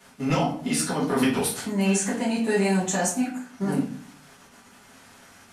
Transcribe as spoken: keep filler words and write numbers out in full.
Но искаме правителство. Не искате нито един участник?